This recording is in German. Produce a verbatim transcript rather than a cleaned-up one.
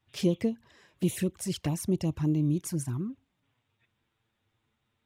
Kirke, wie fügt sich das mit der Pandemie zusammen?